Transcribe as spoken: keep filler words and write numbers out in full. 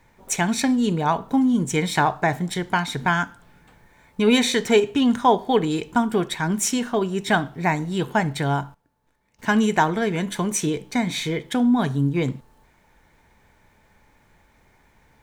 强生疫苗供应减少 百分之八十八。 纽约市推病后护理，帮助长期后遗症染疫患者。康尼岛乐园重启，暂时周末营运。